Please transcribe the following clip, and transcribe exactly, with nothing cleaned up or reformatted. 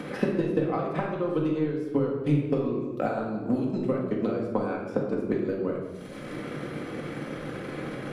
I've had it over the years where people um, wouldn't recognise my accent as being Limerick.